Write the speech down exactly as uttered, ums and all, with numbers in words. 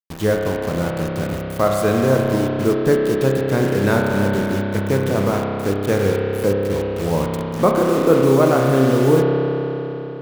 Dia konkolata tani farsender du lo pecce tatikan enata na de peketa ba feccere feccio vuoto bakalo do wala hen wo